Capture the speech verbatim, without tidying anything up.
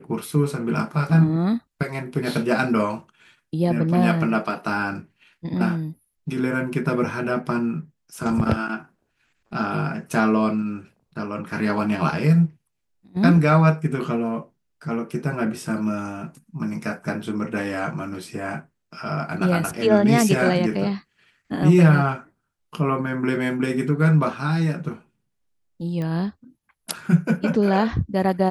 kursus, sambil apa kan Heeh. pengen punya kerjaan dong, Iya dan punya benar. pendapatan. Nah, Mm-mm. giliran kita berhadapan sama uh, calon calon karyawan yang lain, kan Mm. gawat gitu kalau kalau kita nggak bisa me- meningkatkan sumber daya manusia uh, Iya anak-anak skillnya Indonesia gitu lah ya gitu. kayak. Heeh, Iya, benar. kalau memble-memble gitu kan bahaya tuh. Iya, itulah gara-gara